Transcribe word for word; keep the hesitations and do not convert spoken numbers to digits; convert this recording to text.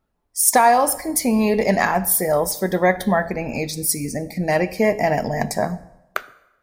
Stiles continued in ad sales for direct marketing agencies in Connecticut and Atlanta.